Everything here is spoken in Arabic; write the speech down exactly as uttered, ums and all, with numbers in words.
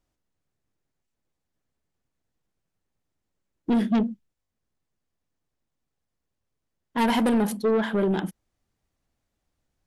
انا بحب المفتوح والمقفول.